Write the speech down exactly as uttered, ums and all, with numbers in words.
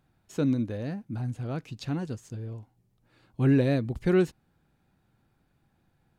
있었는데 만사가 귀찮아졌어요. 원래 목표를